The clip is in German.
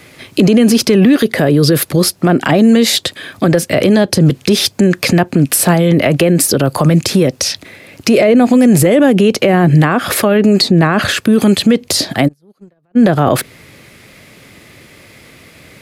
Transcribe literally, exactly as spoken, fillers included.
in denen sich der Lyriker Josef Brustmann einmischt und das Erinnerte mit dichten, knappen Zeilen ergänzt oder kommentiert. Die Erinnerungen selber geht er nachfolgend, nachspürend mit, ein suchender Wanderer auf